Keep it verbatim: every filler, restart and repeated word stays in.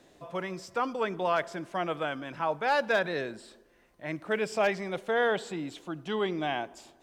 putting stumbling blocks in front of them and how bad that is, and criticizing the Pharisees for doing that.